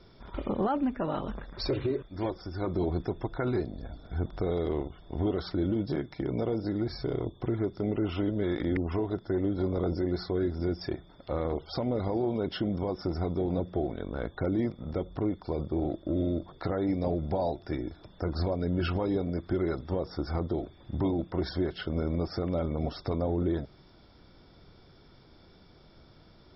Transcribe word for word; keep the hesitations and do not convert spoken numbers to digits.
ладны кавалак. Сергей, дваццаць гадоў гэта пакаленне. Гэта выраслі людзі, якія нарадзіліся пры гэтым рэжыме, і ўжо гэтыя людзі нарадзілі сваіх дзяцей. Самае галоўнае, чым дваццаць гадоў напоўненае. Калі, да прыкладу, у краінаў Балтыі так званы міжваенны перыяд дваццаць гадоў быў прысвечаны нацыянальнаму станаўленню